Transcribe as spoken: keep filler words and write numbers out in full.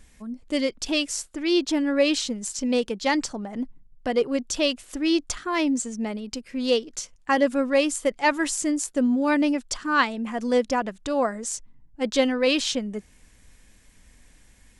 that it takes three generations to make a gentleman, but it would take three times as many to create, out of a race that ever since the morning of time had lived out of doors, a generation that